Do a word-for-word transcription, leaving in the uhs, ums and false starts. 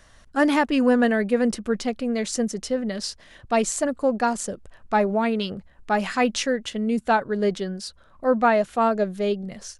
Unhappy women are given to protecting their sensitiveness by cynical gossip, by whining, by high church and New Thought religions, or by a fog of vagueness.